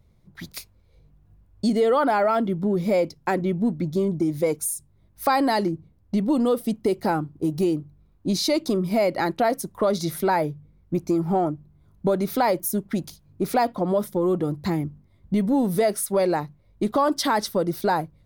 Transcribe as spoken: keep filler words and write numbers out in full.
quick. E dey run around the bull head and the bull begin dey vex. Finally, the bull no fit take am again. E shake him head and try to crush the fly with him horn. But the fly too quick. E fly comot for road on time. The bull vex wella. E come charge for the fly.